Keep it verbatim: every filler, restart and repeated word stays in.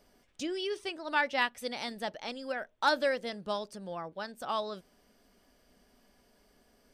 Do you think Lamar Jackson ends up anywhere other than Baltimore once all of